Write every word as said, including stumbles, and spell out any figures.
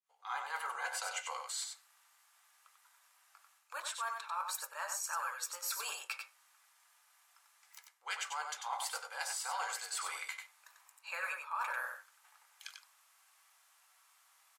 I never read such books. Which one tops the bestsellers this week? Which one tops the bestsellers this week? Harry Potter.